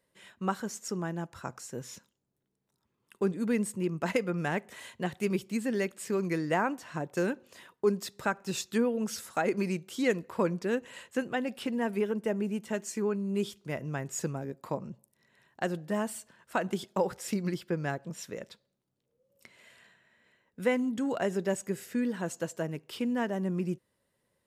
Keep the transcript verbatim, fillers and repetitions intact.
Mach es zu meiner Praxis. Und übrigens nebenbei bemerkt, nachdem ich diese Lektion gelernt hatte und praktisch störungsfrei meditieren konnte, sind meine Kinder während der Meditation nicht mehr in mein Zimmer gekommen. Also das fand ich auch ziemlich bemerkenswert. Wenn du also das Gefühl hast, dass deine Kinder deine Meditation